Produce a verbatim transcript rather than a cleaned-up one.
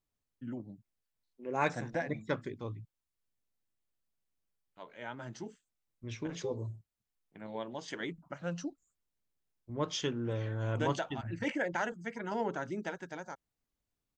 لهم. بالعكس احنا صدقني. هنكسب في ايطاليا. طب يا عم هنشوف. نشوف هنشوف. طبعا. يعني هو الماتش بعيد، ما احنا هنشوف. ماتش ال ده انت ماتش الفكره، انت عارف الفكره ان هم متعادلين ثلاثة ثلاثة